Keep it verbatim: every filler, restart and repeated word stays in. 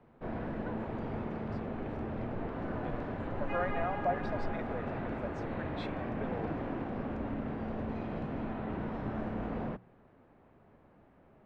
Or for right now, buy yourself some eighth grade. That's pretty cheap little